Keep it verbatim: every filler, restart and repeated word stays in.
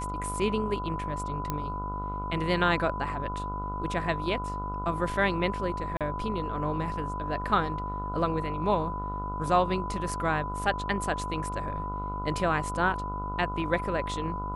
exceedingly interesting to me. And then I got the habit, which I have yet, of referring mentally to her opinion on all matters of that kind, along with any more, resolving to describe such and such things to her, until I start at the recollection